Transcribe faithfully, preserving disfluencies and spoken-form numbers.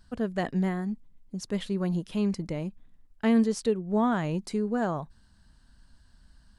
thought of that man, especially when he came today, I understood why too well.